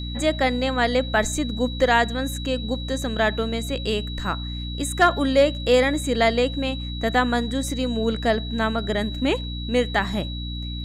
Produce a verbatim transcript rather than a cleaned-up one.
राज्य करने वाले प्रसिद्ध गुप्त राजवंश के गुप्त सम्राटों में से एक था। इसका उल्लेख एरन शिलालेख में तथा मंजूश्री मूलकल्प नामक ग्रंथ में मिलता है।